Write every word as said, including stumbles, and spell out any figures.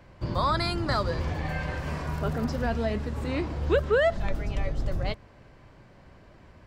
Morning, Melbourne. Welcome to Adelaide, Fitzy. Whoop whoop. Should I bring it over to the red?